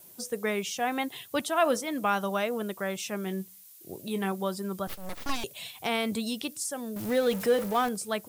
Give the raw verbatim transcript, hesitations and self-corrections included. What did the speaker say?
was The Greatest Showman, which I was in, by the way, when The Greatest Showman, you know, was in the black and white. And you get some really good ones, like